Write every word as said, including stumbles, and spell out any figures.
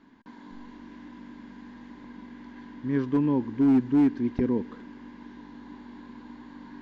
Между ног дует, дует ветерок.